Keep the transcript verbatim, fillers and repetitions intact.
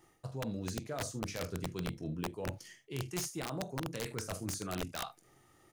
la tua musica su un certo tipo di pubblico e testiamo con te questa funzionalità.